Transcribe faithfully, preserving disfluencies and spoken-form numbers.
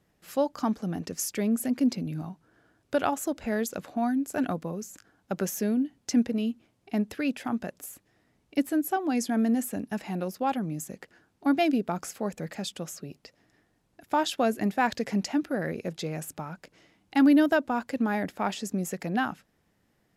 full complement of strings and continuo, but also pairs of horns and oboes, a bassoon, timpani, and three trumpets. It's in some ways reminiscent of Handel's Water Music, or maybe Bach's Fourth Orchestral Suite. Foch was, in fact, a contemporary of J S Bach, and we know that Bach admired Foch's music enough